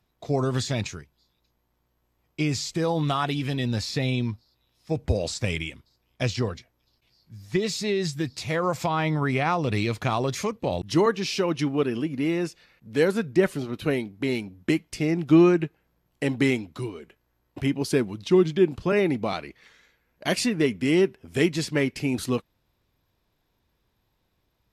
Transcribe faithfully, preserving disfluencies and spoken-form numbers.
quarter of a century, is still not even in the same football stadium as Georgia. This is the terrifying reality of college football. Georgia showed you what elite is. There's a difference between being Big Ten good and being good. People said, well, Georgia didn't play anybody. Actually, they did. They just made teams look